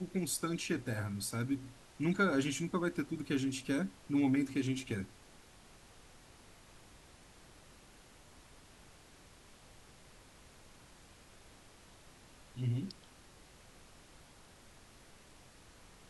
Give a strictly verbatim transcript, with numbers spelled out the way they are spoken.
constante e eterno, sabe? Nunca, a gente nunca vai ter tudo que a gente quer no momento que a gente quer. Uhum.